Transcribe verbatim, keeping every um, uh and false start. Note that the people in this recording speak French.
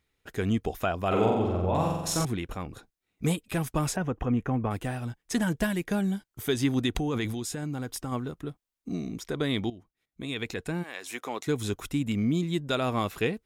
reconnu pour faire valoir vos avoirs sans vous les prendre. Mais quand vous pensez à votre premier compte bancaire, tu sais, dans le temps à l'école, là, vous faisiez vos dépôts avec vos scènes dans la petite enveloppe. Là. Hum, c'était bien beau. Mais avec le temps, ce vieux compte-là vous a coûté des milliers de dollars en frais,